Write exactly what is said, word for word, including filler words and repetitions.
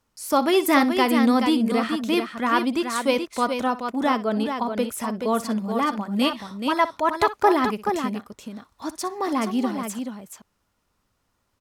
सबै जानकारी नदिई ग्राहकले प्राविधिक श्वेत पत्र पूरा गर्ने अपेक्षा गर्छन् होला भन्ने मलाई पटक्क लागेको थिएन। अचम्म लागिरहेछ।